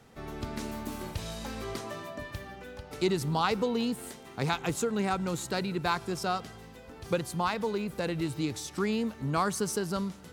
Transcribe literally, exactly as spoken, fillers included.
It is my belief, I, ha- I certainly have no study to back this up, but it's my belief that it is the extreme narcissism